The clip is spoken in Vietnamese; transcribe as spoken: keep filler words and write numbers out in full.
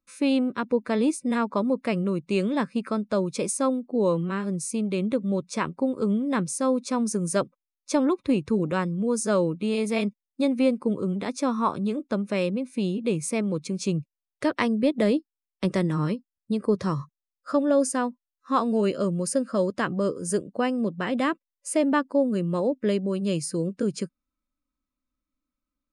Phim Apocalypse Now có một cảnh nổi tiếng là khi con tàu chạy sông của Mahensin đến được một trạm cung ứng nằm sâu trong rừng rậm. Trong lúc thủy thủ đoàn mua dầu diesel, nhân viên cung ứng đã cho họ những tấm vé miễn phí để xem một chương trình. Các anh biết đấy, anh ta nói, nhưng cô thỏ. Không lâu sau, họ ngồi ở một sân khấu tạm bợ dựng quanh một bãi đáp, xem ba cô người mẫu Playboy nhảy xuống từ trực